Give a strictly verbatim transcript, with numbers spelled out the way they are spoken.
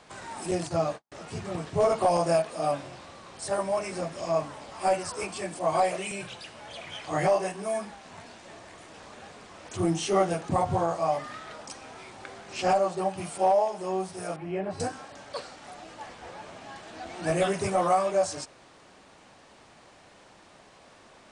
is uh, keeping with protocol that um, ceremonies of, of high distinction for high elite are held at noon to ensure that proper um, shadows don't befall those that are the innocent, that everything around us is